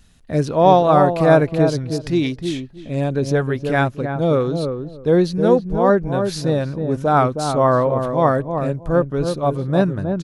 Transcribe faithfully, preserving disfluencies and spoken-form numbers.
As all our catechisms teach, and as every Catholic knows, there is no pardon of sin without sorrow of heart and purpose of amendment.